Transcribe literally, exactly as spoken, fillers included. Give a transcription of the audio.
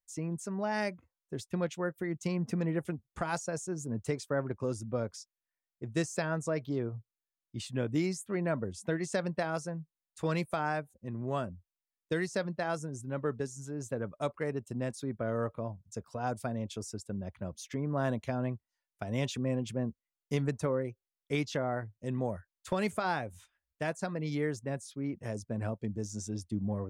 seeing some lag. There's too much work for your team, too many different processes, and it takes forever to close the books. If this sounds like you, you should know these three numbers, thirty-seven thousand, twenty-five, and one. thirty-seven thousand is the number of businesses that have upgraded to NetSuite by Oracle. It's a cloud financial system that can help streamline accounting, financial management, inventory, H R, and more. twenty-five, that's how many years NetSuite has been helping businesses do more with